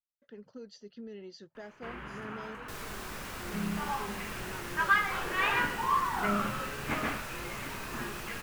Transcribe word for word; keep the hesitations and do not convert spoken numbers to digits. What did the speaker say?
includes the communities of Bethel, Mermaid, and